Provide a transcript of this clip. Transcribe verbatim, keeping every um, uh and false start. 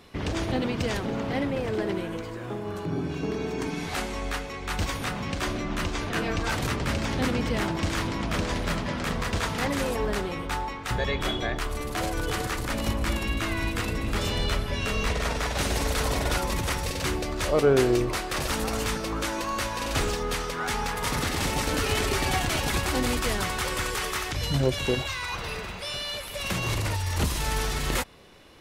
Enemy down. Enemy eliminated. Enemy down. Enemy eliminated. Very good. अरे enemy down. Okay.